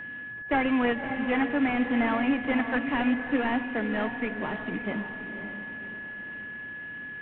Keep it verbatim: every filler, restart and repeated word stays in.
Starting with Jennifer Manginelli. Jennifer comes to us from Mill Creek, Washington.